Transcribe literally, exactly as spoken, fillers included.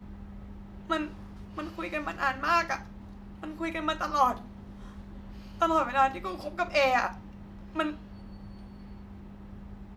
มันมันคุยกันมานานมากอะมันคุยกันมาตลอดตลอดเวลาที่กูคบกับเออะมัน